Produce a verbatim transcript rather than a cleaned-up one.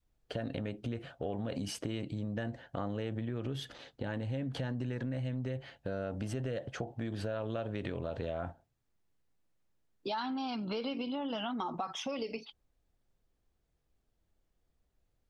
emekli olma isteğinden anlayabiliyoruz. Yani hem kendilerine hem de e, bize de çok büyük zararlar veriyorlar ya. Yani verebilirler ama bak şöyle bir